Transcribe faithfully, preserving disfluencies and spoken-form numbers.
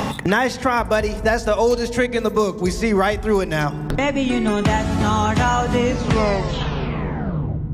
Nice try, buddy. That's the oldest trick in the book. We see right through it now. Baby, you know that's not how this works.